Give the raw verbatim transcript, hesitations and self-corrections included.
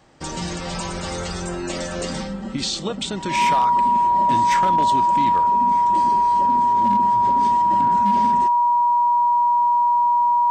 He slips into shock and trembles with fever.